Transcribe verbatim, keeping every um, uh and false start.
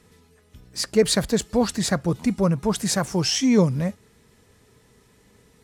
σκέψεις αυτές πώς τις αποτύπωνε, πώς τις αφοσίωνε